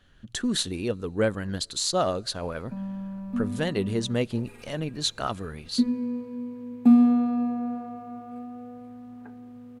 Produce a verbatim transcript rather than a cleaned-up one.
The obtusity of the Reverend Mister Suggs, however, prevented his making any discoveries.